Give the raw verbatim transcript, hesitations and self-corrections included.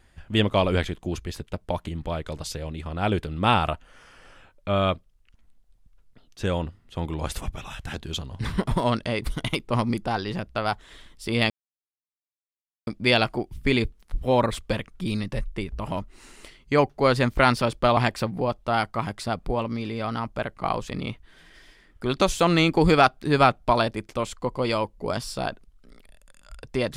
Viime kaudella yhdeksänkymmentäkuusi pistettä pakin paikalta, se on ihan älytön määrä. Öö, se, on, se on kyllä loistava pelaaja, täytyy sanoa. On, ei, ei tuohon mitään lisättävää. Siihen vielä kun Filip Forsberg kiinnitettiin tuohon joukkueeseen franchise kahdeksan vuotta ja kahdeksan pilkku viisi miljoonaa per kausi, niin kyllä tuossa on niin kuin hyvät, hyvät paletit tuossa koko joukkueessa. Tietysti